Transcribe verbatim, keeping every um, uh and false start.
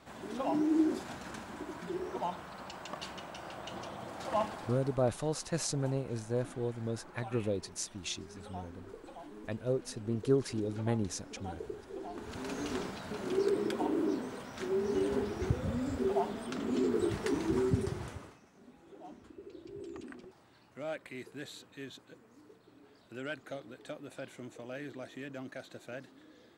Come on. Come on. Come on. Murder by false testimony is therefore the most aggravated species of murder, and Oates had been guilty of many such murders. Right, Keith, this is the red cock that topped the Fed from Falaise last year, Doncaster Fed.